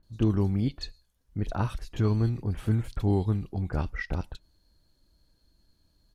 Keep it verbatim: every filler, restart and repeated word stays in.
Dolomit mit acht Türmen und fünf Toren umgab Stadt.